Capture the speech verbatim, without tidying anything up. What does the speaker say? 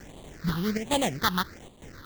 เดี๋ยวนี้แค่เหล่นกลับมา